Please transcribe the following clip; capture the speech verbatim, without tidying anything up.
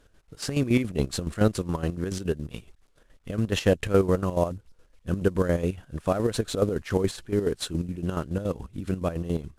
The same evening some friends of mine visited me. M. de Chateau Renaud, M. de Bray, and five or six other choice spirits whom you do not know, even by name.